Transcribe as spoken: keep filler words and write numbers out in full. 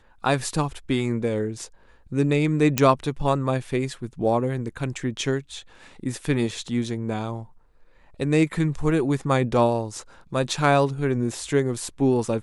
I've stopped being theirs. The name they dropped upon my face with water in the country church is finished using now. And they can put it with my dolls, my childhood and the string of spools I've